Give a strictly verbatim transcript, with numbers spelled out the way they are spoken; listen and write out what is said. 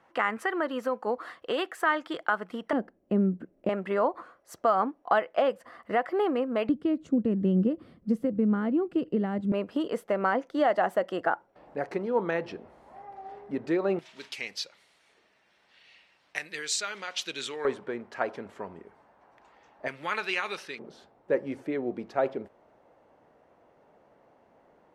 Cancer मरीजों को एक साल की अवधि तक एम्ब्रियो, स्पर्म और एग्स रखने में मेडिकेड छूटें देंगे, जिसे बीमारियों के इलाज में भी इस्तेमाल किया जा सकेगा। Now, can you imagine you're dealing with cancer and there is so much that has always been taken from you, and one of the other things that you fear will be taken